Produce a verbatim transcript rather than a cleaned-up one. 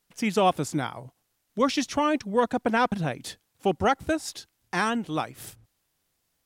Betsy's office now, where she's trying to work up an appetite for breakfast and life.